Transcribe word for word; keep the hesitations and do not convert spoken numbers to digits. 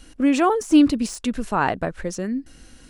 Roujon seemed to be stupefied by prison.